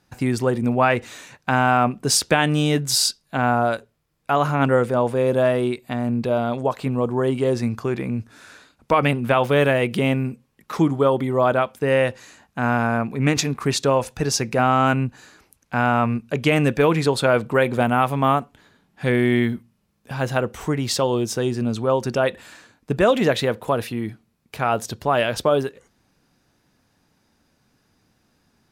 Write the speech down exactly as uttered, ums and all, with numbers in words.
Matthews leading the way. Um, the Spaniards, uh, Alejandro Valverde and uh, Joaquin Rodriguez, including, but I mean, Valverde again could well be right up there. Um, we mentioned Christophe, Peter Sagan. Um, again, the Belgians also have Greg Van Avermaet, who has had a pretty solid season as well to date. The Belgians actually have quite a few cards to play. I suppose